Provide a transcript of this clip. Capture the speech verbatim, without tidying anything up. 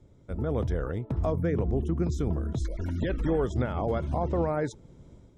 and military available to consumers. Get yours now at authorized